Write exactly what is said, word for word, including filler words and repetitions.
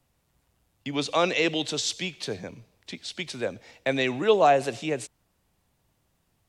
He was unable to speak to him, to speak to them, and they realized that he had